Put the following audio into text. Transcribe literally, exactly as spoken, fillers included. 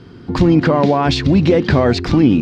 Clean Car Wash, we get cars clean.